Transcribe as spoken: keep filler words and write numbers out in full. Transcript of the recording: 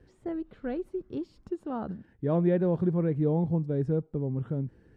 So wie crazy ist das, Mann? Ja, und jeder, der ein bisschen von der Region kommt, weiss etwa, wo wir können